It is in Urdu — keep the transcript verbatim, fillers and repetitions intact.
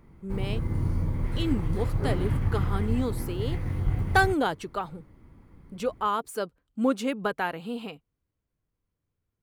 میں ان مختلف کہانیوں سے تنگ آ چکا ہوں جو آپ سب مجھے بتا رہے ہیں۔